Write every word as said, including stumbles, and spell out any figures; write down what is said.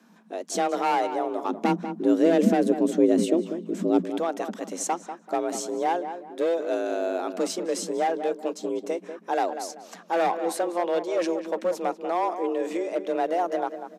euh, tiendra, eh bien, on n'aura pas de réelle phase de consolidation. Il faudra plutôt interpréter ça comme un signal de, euh, un possible signal de continuité à la hausse. Alors, nous sommes vendredi et je vous propose maintenant une vue hebdomadaire des marchés.